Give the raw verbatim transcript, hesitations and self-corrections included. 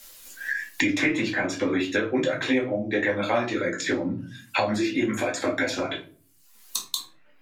Die Tätigkeitsberichte und Erklärungen der Generaldirektionen haben sich ebenfalls verbessert.